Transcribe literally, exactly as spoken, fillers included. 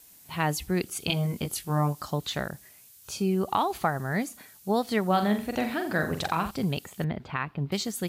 has roots in its rural culture. To all farmers, wolves are well known for their hunger, which often makes them attack and viciously